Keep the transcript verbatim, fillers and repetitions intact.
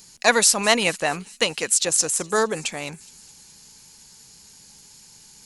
Ever so many of them think it's just a suburban train.